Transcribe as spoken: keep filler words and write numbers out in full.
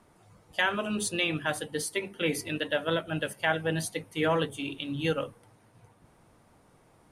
Cameron's name has a distinct place in the development of Calvinistic theology in Europe.